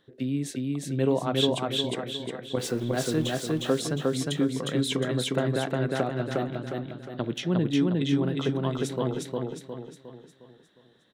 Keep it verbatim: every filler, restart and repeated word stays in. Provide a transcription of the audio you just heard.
These, these middle options are here, where it says message, message, person, person, YouTube, or Instagram, Instagram, that, and drop that menu. Now what you want to do is you want to click on this little,